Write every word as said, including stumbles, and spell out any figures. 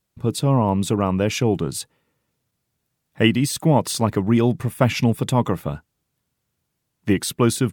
puts her arms around their shoulders. Heidi squats like a real professional photographer. The explosive